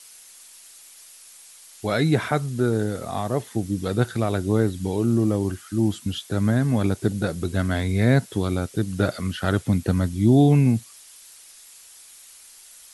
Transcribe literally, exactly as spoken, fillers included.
واي حد اعرفه بيبقى داخل على جواز بقول له لو الفلوس مش تمام، ولا تبدأ بجمعيات، ولا تبدأ مش عارف وانت مديون.